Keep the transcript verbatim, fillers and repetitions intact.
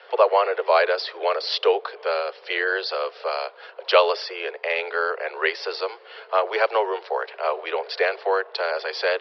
People that want to divide us, who want to stoke the fears of uh, jealousy and anger and racism, uh, we have no room for it. Uh, we don't stand for it, uh, as I said.